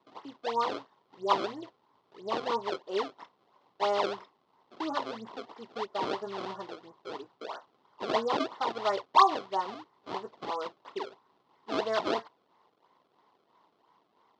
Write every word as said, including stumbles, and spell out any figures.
fifty-four, one, one over eight, and two hundred sixty-two thousand one hundred forty-four. And I want to try to write all of them to the power of two. Now there are